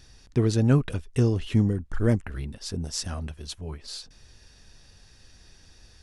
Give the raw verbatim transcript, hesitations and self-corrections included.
There was a note of ill-humored peremptoriness in the sound of his voice.